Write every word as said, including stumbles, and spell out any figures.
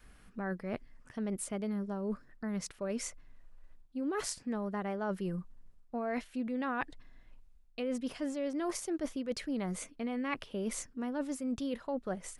Margaret, Clement said in a low, earnest voice. You must know that I love you, or if you do not, it is because there is no sympathy between us, and in that case, my love is indeed hopeless.